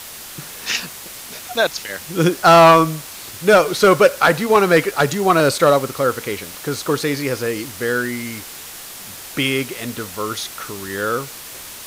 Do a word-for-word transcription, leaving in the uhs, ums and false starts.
That's fair. Um, no, so but I do want to make I do want to start off with a clarification because Scorsese has a very big and diverse career.